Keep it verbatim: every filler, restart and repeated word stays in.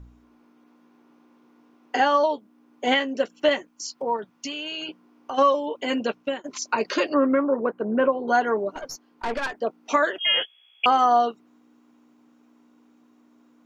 L and defense, or D, O, and defense. I couldn't remember what the middle letter was. I got Department of